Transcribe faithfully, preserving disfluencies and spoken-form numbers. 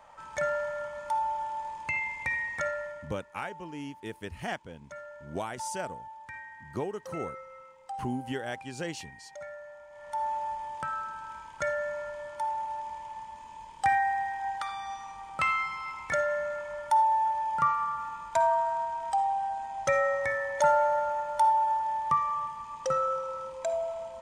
But I believe if it happened, why settle? Go to court. Prove your accusations.